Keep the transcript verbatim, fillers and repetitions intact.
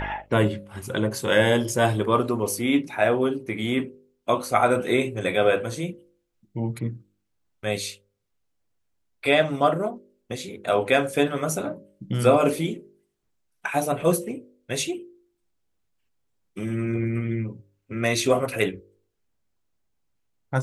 طيب هسألك سؤال سهل برضو بسيط، حاول تجيب أقصى عدد إيه من الإجابات، ماشي؟ اوكي. ماشي. كام مرة، ماشي، أو كام فيلم مثلا امم ظهر فيه حسن حسني، ماشي؟ مم... ماشي، وأحمد حلمي.